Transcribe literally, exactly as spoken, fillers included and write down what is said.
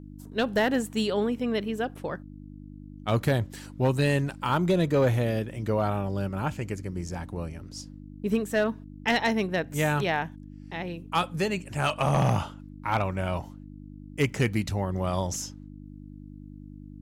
Nope, that is the only thing that he's up for. Okay. Well, then I'm going to go ahead and go out on a limb, and I think it's going to be Zach Williams. You think so? I, I think that's... Yeah. Yeah. I... Uh, then it, now, uh, I don't know. It could be Torrin Wells.